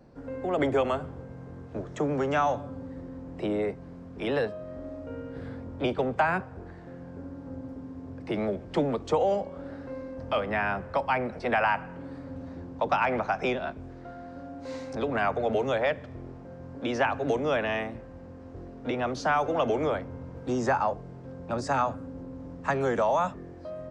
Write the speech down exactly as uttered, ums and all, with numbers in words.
Cũng là bình thường mà. Ngủ chung với nhau thì ý là đi công tác thì ngủ chung một chỗ ở nhà cậu anh ở trên Đà Lạt. Có cả anh và Khả Thi nữa. Lúc nào cũng có bốn người hết. Đi dạo cũng bốn người này. Đi ngắm sao cũng là bốn người. Đi dạo, ngắm sao? Hai người đó á?